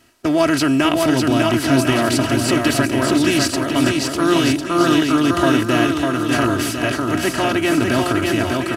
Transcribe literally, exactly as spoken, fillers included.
The waters are not full of blood because they are something so different, or at least on the early, early, early part of that curve. What do they call it again? The bell curve. Yeah, bell curve.